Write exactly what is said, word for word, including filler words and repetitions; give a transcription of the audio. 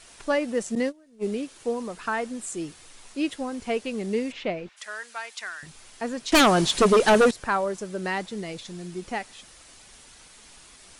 played this new and unique form of hide-and-seek, each one taking a new shape turn by turn, as a challenge to the other's powers of imagination and detection.